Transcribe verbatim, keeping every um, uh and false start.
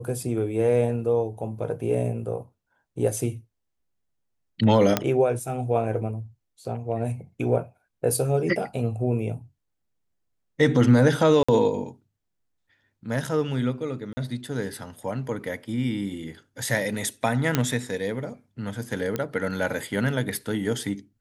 que sí, bebiendo, compartiendo y así. Mola. Igual San Juan, hermano. San Juan es igual. Eso es ahorita en junio. Eh, pues me ha dejado, me ha dejado muy loco lo que me has dicho de San Juan, porque aquí, o sea, en España no se celebra, no se celebra, pero en la región en la que estoy yo sí.